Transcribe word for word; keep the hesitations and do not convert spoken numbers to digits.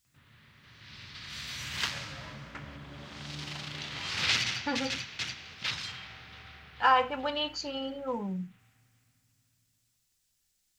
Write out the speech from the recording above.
Ai, que bonitinho.